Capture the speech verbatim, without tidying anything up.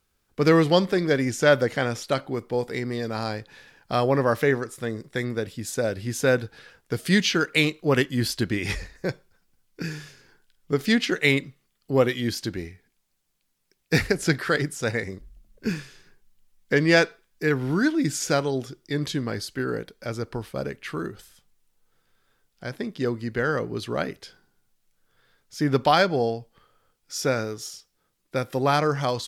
But there was one thing that he said that kind of stuck with both Amy and I. Uh, one of our favorites thing, thing that he said. He said, the future ain't what it used to be. The future ain't what it used to be. It's a great saying. And yet it really settled into my spirit as a prophetic truth. I think Yogi Berra was right. See, the Bible says that the latter house